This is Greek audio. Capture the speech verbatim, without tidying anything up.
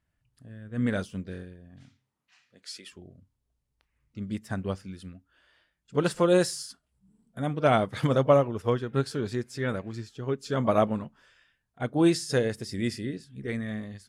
Ε, δεν μοιράζονται εξίσου την πίτσα του αθλητισμού. Και πολλές φορές, ένα από τα πράγματα που παρακολουθώ και πρέπει να ξέρεις έτσι για να τα ακούσεις και έχω έτσι ένα παράπονο. Ακούεις ε, στις ειδήσεις, είτε είναι